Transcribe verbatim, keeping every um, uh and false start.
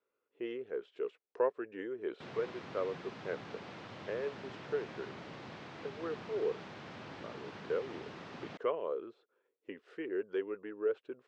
He has just proffered you his splendid talent of captain and his treasure. And wherefore? I will tell you. Because he feared they would be wrested